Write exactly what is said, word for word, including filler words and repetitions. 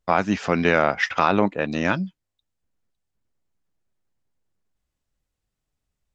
quasi von der Strahlung ernähren?